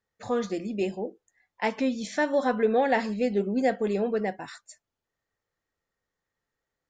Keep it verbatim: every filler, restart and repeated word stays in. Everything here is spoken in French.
proche des libéraux, accueillit favorablement l'arrivée de Louis-Napoléon Bonaparte.